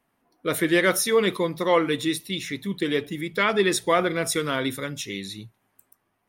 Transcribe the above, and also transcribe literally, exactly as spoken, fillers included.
La federazione controlla e gestisce tutte le attività delle squadre nazionali francesi.